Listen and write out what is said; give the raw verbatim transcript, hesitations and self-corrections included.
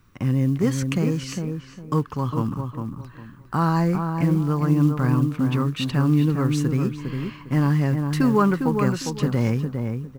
and in this and in case, this case Oklahoma. Oklahoma. I, I am Lillian Brown from Georgetown, Georgetown University, University, and I have and two, I have wonderful, two wonderful guests today. today.